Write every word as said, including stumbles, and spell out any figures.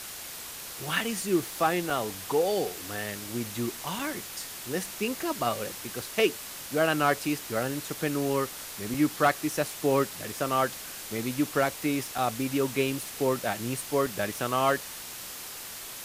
What is your final goal, man, with your art? Let's think about it because, hey, you are an artist, you are an entrepreneur, maybe you practice a sport, that is an art. Maybe you practice a video game sport, an e-sport, that is an art.